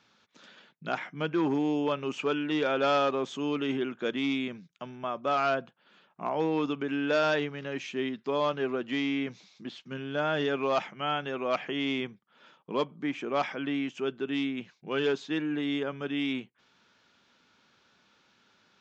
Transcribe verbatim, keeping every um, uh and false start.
नहमदुहु व नुसल्ली अला रसूलिहिल करीम अम्मा बाद अऊज़ु बिल्लाहि मिनश शैतानिर रजीम बिस्मिल्लाहिर रहमानिर रहीम रब्बि इश्रह ली सदरी व यस्सिर ली अमरी